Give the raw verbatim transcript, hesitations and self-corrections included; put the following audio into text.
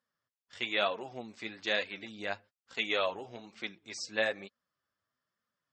خيارهم في الجاهلية خيارهم في الإسلام.